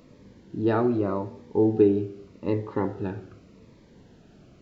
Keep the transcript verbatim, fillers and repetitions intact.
Llao Llao Obey and Crumpler